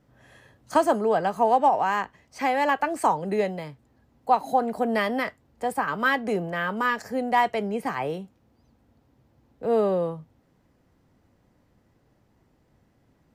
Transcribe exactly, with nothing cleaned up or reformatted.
เขาสำรวจแล้วเขาก็บอกว่าใช้เวลาตั้งสองเดือนเนี่ยกว่าคนคนนั้นน่ะจะสามารถดื่มน้ำมากขึ้นได้เป็นนิสัยเออ